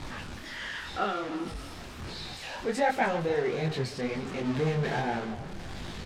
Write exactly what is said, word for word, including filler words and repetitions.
um, which I found very interesting. And then um,